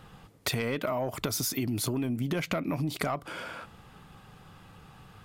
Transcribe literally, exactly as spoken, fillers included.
auch, dass es eben so einen Widerstand noch nicht gab.